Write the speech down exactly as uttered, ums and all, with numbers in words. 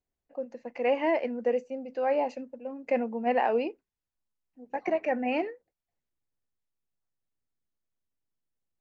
كنت فاكراها المدرسين بتوعي عشان كلهم كانوا جمال قوي. وفاكرة كمان.